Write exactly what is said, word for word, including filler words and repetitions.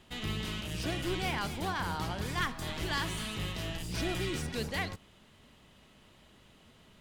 Je voulais avoir la classe, je risque d'être